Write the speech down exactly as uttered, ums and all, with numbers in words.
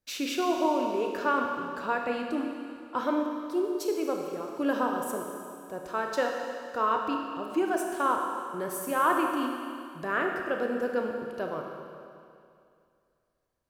शिशोः लेखाम् उद्घाटयितुम् अहं किञ्चिदिव व्याकुलः आसम्, तथा च कापि अव्यवस्था न स्यादिति ब्याङ्क् प्रबन्धकम् उक्तवान्।